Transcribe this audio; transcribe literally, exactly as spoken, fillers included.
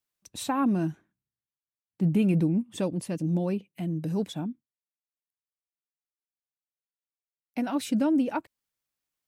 samen de dingen doen zo ontzettend mooi en behulpzaam. En als je dan die actie